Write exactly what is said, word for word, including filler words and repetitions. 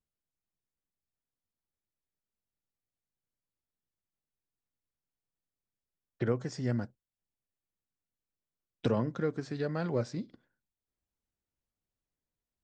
Creo que se llama Tron, creo que se llama algo así.